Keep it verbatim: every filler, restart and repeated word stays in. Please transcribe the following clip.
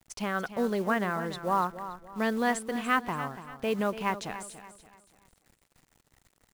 Town only one hour's walk. Run less than half hour. They'd no catch us.